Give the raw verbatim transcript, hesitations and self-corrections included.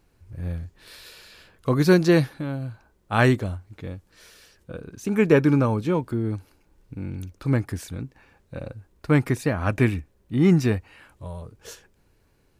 예. 거기서 이제 아이가 이렇게 싱글 데드로 나오죠. 그 음, 톰 행크스는 톰 행크스의 아들이 이제 어,